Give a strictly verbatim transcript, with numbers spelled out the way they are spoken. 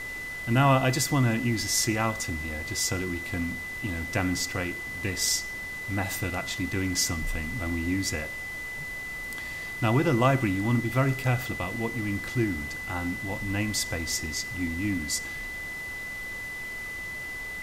And now I just want to use a see-out in here, just so that we can, you know, demonstrate this method actually doing something when we use it. Now with a library, you want to be very careful about what you include and what namespaces you use.